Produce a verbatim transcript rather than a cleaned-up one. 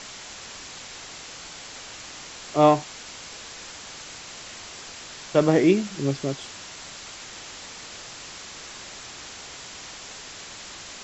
اه. شبه ايه؟ ما سمعتش.